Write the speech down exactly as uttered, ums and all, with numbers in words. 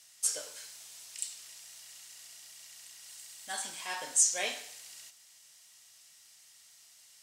stove. Nothing happens, right?